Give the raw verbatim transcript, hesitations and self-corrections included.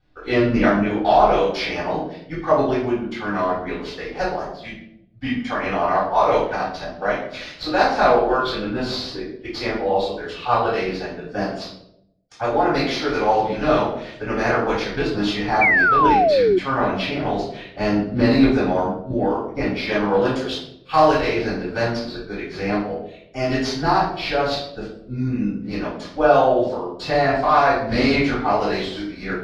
In the, our new auto channel, you probably wouldn't turn on real estate headlines. You'd be turning on our auto content, right? So that's how it works. And in this example also, there's holidays and events. I want to make sure that all of you know that no matter what your business, you have the ability to turn on channels, and many of them are more, again, general interest. Holidays and events is a good example. And it's not just the, you know, twelve or ten, five major holidays through the year.